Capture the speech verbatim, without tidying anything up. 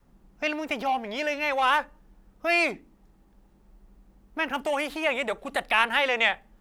เฮ้ยแล้วมึงจะยอมอย่างนี้เลยไงวะเฮ้ยแม่งทำตัวเฮี้ยๆอย่างนี้เดี๋ยวกูจัดการให้เลยเนี่ย